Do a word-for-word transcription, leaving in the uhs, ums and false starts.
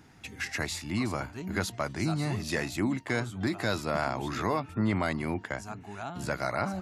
Шчасліва гаспадыня, зязюлька ды каза ўжо не манюка. За гара